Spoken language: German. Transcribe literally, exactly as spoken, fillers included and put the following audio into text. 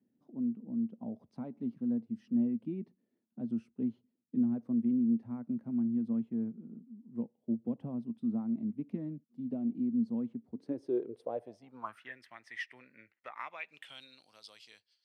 und, und auch zeitlich relativ schnell geht. Also sprich, innerhalb von wenigen Tagen kann man hier solche Roboter sozusagen entwickeln, die dann eben solche Prozesse im Zweifel sieben mal vierundzwanzig Stunden bearbeiten können oder solche